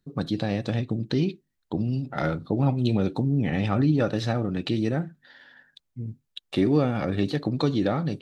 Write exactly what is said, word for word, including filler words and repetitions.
Lúc mà chia tay á, tôi thấy cũng tiếc, cũng ờ, cũng không, nhưng mà cũng ngại hỏi lý do tại sao rồi này kia vậy đó. Ừ. Kiểu ờ ừ thì chắc cũng có gì đó này